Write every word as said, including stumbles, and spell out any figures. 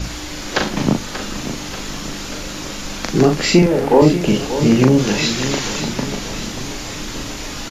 Максим Горький. Юность.